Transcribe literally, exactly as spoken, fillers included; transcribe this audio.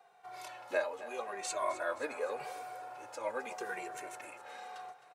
Now, as we already saw in our video, it's already thirty and fifty.